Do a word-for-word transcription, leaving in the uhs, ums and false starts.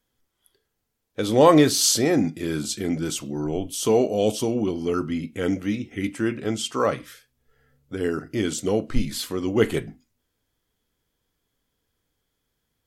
As long as sin is in this world, so also will there be envy, hatred, and strife. There is no peace for the wicked.